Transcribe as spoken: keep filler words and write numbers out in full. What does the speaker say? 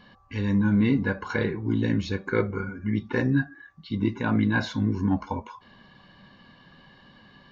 Elle est nommée d'après Willem Jacob Luyten qui détermina son mouvement propre.